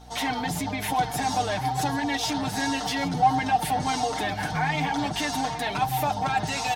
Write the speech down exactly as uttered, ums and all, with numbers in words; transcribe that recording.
Kim Missy before Timberland. Serena, she was in the gym warming up for Wimbledon. I ain't have no kids with them. I fuck Rod Digger.